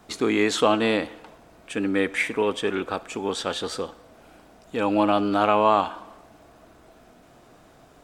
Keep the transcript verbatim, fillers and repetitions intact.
그리스도 예수 안에 주님의 피로 죄를 값주고 사셔서 영원한 나라와